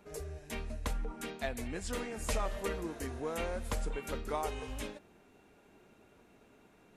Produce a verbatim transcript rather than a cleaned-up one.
And misery and suffering will be words to be forgotten.